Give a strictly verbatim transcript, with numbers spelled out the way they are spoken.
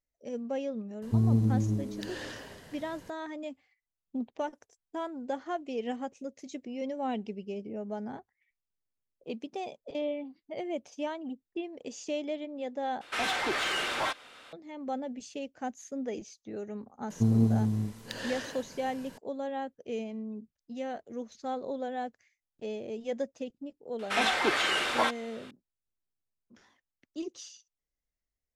e, bayılmıyorum ama Hmm. pastacılık biraz daha hani mutfaktan daha bir rahatlatıcı bir yönü var gibi geliyor bana. E, bir de e, evet yani gittiğim şeylerin ya da hem bana bir şey katsın da istiyorum aslında. Hmm. Ya sosyallik olarak, em, ya ruhsal olarak, e, ya da teknik olarak. E, ilk